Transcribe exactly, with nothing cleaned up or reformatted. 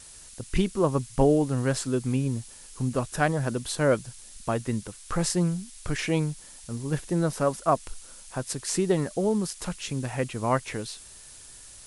the people of a bold and resolute mien, whom D'Artagnan had observed, by dint of pressing, pushing, and lifting themselves up, had succeeded in almost touching the hedge of archers.